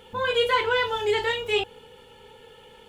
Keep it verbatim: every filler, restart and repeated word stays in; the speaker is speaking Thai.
โอ้ยดีใจด้วยมึงดีใจด้วยจริง